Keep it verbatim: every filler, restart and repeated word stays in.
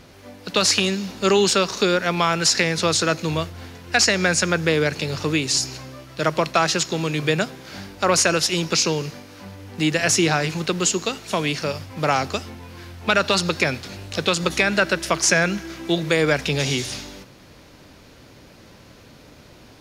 Het was geen roze geur en maneschijn zoals ze dat noemen. Er zijn mensen met bijwerkingen geweest. De rapportages komen nu binnen. Er was zelfs één persoon die de S C H heeft moeten bezoeken vanwege braken. Maar dat was bekend. Het was bekend dat het vaccin ook bijwerkingen heeft.